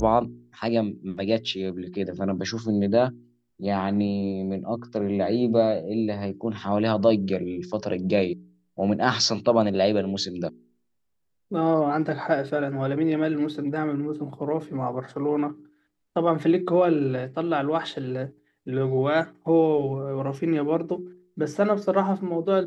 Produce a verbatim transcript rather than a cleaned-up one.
طبعا حاجه ما جاتش قبل كده. فانا بشوف ان ده يعني من اكتر اللعيبه اللي هيكون حواليها ضجه الفتره الجايه، ومن احسن طبعا اللعيبه الموسم ده. اه عندك حق فعلا، هو لامين يامال الموسم ده عامل موسم خرافي مع برشلونة. طبعا فليك هو اللي طلع الوحش اللي اللي جواه، هو ورافينيا برضه. بس انا بصراحة في موضوع